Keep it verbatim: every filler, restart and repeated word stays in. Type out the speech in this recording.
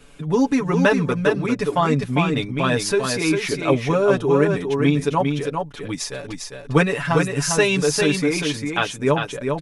It will be remembered that we defined meaning by association. A word or image means an object, we said, when it has the same associations as the object.